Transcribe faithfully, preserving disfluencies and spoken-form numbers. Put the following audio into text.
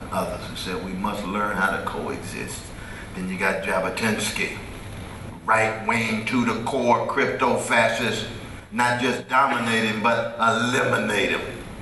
others and said we must learn how to coexist. Then you got Jabotinsky, right wing to the core, crypto fascist, not just dominating but eliminating.